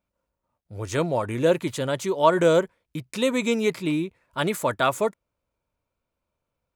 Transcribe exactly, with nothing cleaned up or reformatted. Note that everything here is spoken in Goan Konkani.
म्हज्या मॉड्यूलर किचनाची ऑर्डर इतले बेगीन येतली आनी फटाफट